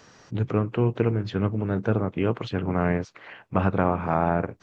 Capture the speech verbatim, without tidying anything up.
De pronto te lo menciono como una alternativa por si alguna vez vas a trabajar